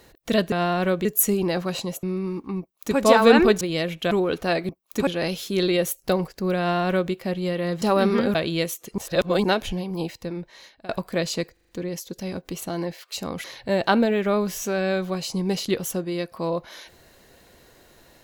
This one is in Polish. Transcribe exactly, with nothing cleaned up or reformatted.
tradycyjne właśnie z tym typowym wyjeżdża ról, tak, że Hill jest tą, która robi karierę działem mm-hmm. i jest wojna, przynajmniej w tym okresie, który jest tutaj opisany w książce. A Mary Rose właśnie myśli o sobie jako